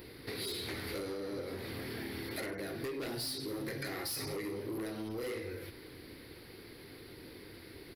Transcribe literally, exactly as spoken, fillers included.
uh, rada bebas urang teh ka sahoyong urang we